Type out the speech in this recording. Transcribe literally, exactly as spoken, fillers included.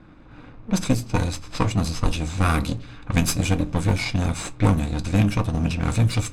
Bystwiec to jest coś na zasadzie wagi, a więc jeżeli powierzchnia w pionie jest większa, to ona będzie miała większy wpływ